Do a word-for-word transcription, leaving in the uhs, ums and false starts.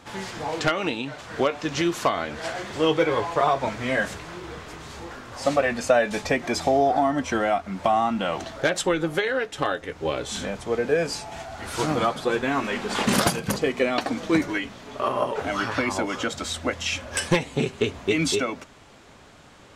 Tony, what did you find? A little bit of a problem here. Somebody decided to take this whole armature out in Bondo. That's where the Veritarget was. That's what it is. You flip it upside down, they just decided to take it out completely oh, and replace wow. it with just a switch. Instope.